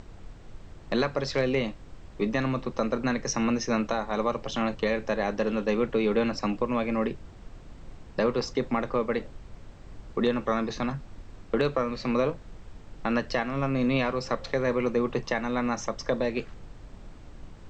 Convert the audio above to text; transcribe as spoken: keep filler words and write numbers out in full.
ಎಲ್ಲ ಪರೀಕ್ಷೆಗಳಲ್ಲಿ ವಿಜ್ಞಾನ ಮತ್ತು ತಂತ್ರಜ್ಞಾನಕ್ಕೆ ಸಂಬಂಧಿಸಿದಂಥ ಹಲವಾರು ಪ್ರಶ್ನೆಗಳನ್ನು ಕೇಳಿರ್ತಾರೆ. ಆದ್ದರಿಂದ ದಯವಿಟ್ಟು ಈ ವಿಡಿಯೋನ ಸಂಪೂರ್ಣವಾಗಿ ನೋಡಿ, ದಯವಿಟ್ಟು ಸ್ಕಿಪ್ ಮಾಡ್ಕೋಬೇಡಿ. ವಿಡಿಯೋನ ಪ್ರಾರಂಭಿಸೋಣ. ವಿಡಿಯೋ ಪ್ರಾರಂಭಿಸೋ ಮೊದಲು ನನ್ನ ಚಾನಲನ್ನು ಇನ್ನೂ ಯಾರು ಸಬ್ಸ್ಕ್ರೈಬ್ ಆಗಿಲ್ಲ, ದಯವಿಟ್ಟು ಚಾನಲನ್ನು ಸಬ್ಸ್ಕ್ರೈಬ್ ಆಗಿ